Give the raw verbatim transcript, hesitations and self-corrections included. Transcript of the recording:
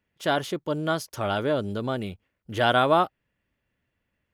चारशें पन्नास थळावे अंदमानी, जारावा